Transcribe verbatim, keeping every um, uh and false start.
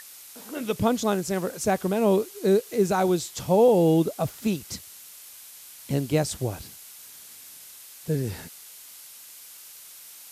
The punchline in San, Sacramento is I was told a feat. And guess what? The,